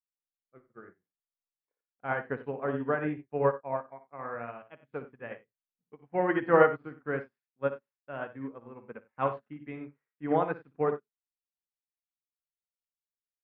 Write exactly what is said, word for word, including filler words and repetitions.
Agreed. All right, Chris. Well, are you ready for our our uh, episode today? But before we get to our episode, Chris, let's uh, do a little bit of housekeeping. If you want to support